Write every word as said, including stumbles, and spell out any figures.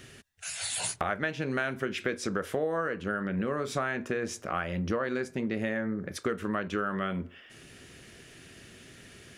I've mentioned Manfred Spitzer before, a German neuroscientist. I enjoy listening to him. It's good for my German.